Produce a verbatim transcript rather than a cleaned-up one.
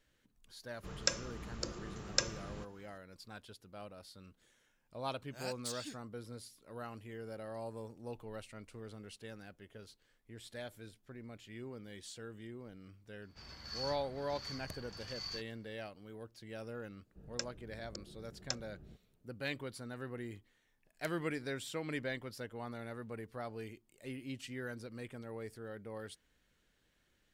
staff, which is really kind of the reason that we are where we are, and it's not just about us. And a lot of people in the restaurant business around here that are all the local restaurateurs understand that, because your staff is pretty much you, and they serve you, and they're we're all we're all connected at the hip day in, day out, and we work together, and we're lucky to have them. So that's kind of the banquets, and everybody everybody there's so many banquets that go on there, and everybody probably each year ends up making their way through our doors.